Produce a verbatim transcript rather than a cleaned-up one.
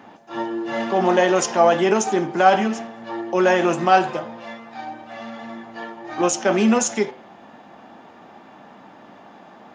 como la de los caballeros templarios o la de los Malta. Los caminos que